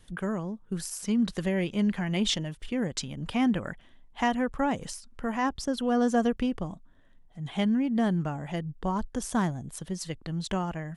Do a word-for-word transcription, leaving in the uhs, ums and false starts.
girl, who seemed the very incarnation of purity and candor, had her price, perhaps as well as other people, and Henry Dunbar had bought the silence of his victim's daughter.